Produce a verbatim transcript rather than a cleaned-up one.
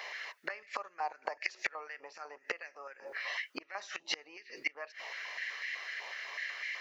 Va informar d'aquests problemes a l'emperador i va suggerir diverses